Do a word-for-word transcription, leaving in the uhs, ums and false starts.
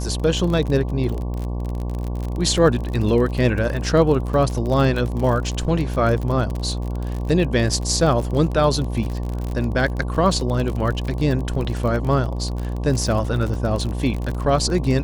It's a special magnetic needle. We started in Lower Canada and traveled across the line of march twenty-five miles, then advanced south one thousand feet, then back across the line of march again twenty-five miles, then south another one thousand feet, across again